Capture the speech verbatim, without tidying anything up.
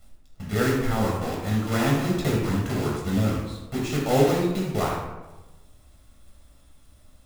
Very powerful and grandly tapering towards the nose, which should always be black.